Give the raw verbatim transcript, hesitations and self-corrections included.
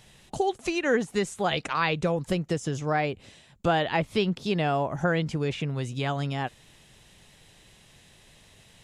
cold feet, or is this like, I don't think this is right? But I think, you know, her intuition was yelling at